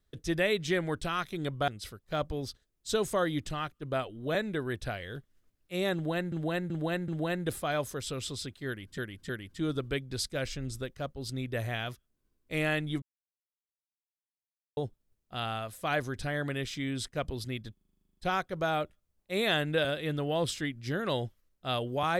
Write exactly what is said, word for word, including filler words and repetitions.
Today, Jim, we're talking about for couples. So far, you talked about when to retire and when, when, when, when to file for Social Security. thirty, thirty, two of the big discussions that couples need to have. And you've uh, five retirement issues couples need to talk about. And uh, in the Wall Street Journal, uh, why